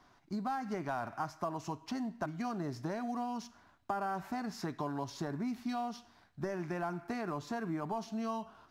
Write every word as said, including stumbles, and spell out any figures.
y va a llegar hasta los ochenta millones de euros para hacerse con los servicios del delantero serbio-bosnio